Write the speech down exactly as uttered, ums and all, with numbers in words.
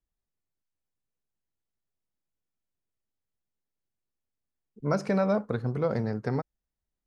Más que nada, por ejemplo, en el tema